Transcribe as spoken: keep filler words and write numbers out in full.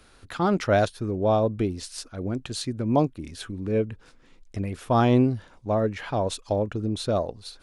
In contrast to the wild beasts, I went to see the monkeys, who lived in a fine, large house all to themselves.